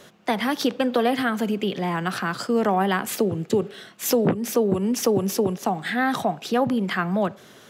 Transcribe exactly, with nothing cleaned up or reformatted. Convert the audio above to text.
แต่ถ้าคิดเป็นตัวเลขทางสถิติแล้วนะคะคือร้อยละ ศูนย์จุดศูนย์ศูนย์ศูนย์ศูนย์สองห้า ของเที่ยวบินทั้งหมด